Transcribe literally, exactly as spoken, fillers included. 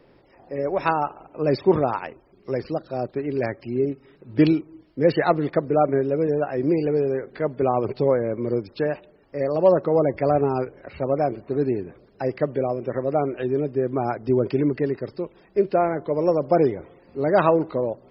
waxaa la isku raacay la isla qaatay in la hakiyey bil meeshii abril ka bilaabmay labadeeda ay may labadeeda ka bilaabanto Maroodijeex labada gobol ee kalena Rabadaan toddobadeeda ay ka bilaabanto Rabadaan ciidamada ma diiwaan kelimo keli karto intaana gobolada bariga laga hawl karo